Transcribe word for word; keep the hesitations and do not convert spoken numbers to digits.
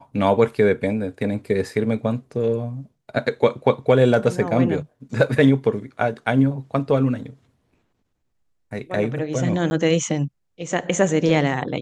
No, porque depende. Tienen que decirme cuánto, ah, cu- cu- cuál es la tasa de No, cambio bueno, de año por a- año, cuánto vale un año. Ahí, ahí bueno, pero después quizás no. no, no te dicen. Esa, esa sería la, la